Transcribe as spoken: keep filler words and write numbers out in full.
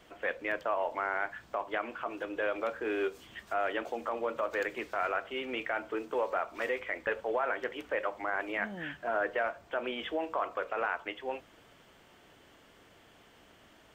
เฟดเนี่ยจะออกมาตอกย้ำคำเดิมๆก็คือยังคงกังวลต่อเศรษฐกิจสหรัฐที่มีการฟื้นตัวแบบไม่ได้แข็งเติบเพราะว่าหลังจากที่เฟดออกมาเนี่ยจะจะมีช่วงก่อนเปิดตลาดในช่วง